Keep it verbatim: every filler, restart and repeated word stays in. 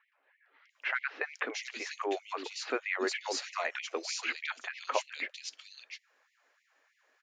Trevisan Community School was also the original site of the Wilshire Baptist College.